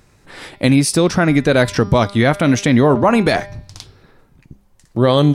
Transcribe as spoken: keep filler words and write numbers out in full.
and he's still trying to get that extra buck. You have to understand, you're a running back. Run